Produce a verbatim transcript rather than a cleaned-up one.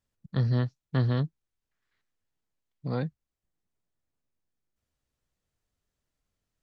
Mhm, mhm, ouais.